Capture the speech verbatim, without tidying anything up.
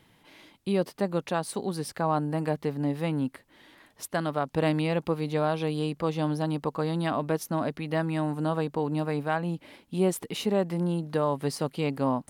I od tego czasu uzyskała negatywny wynik. Stanowa premier powiedziała, że jej poziom zaniepokojenia obecną epidemią w Nowej Południowej Walii jest średni do wysokiego.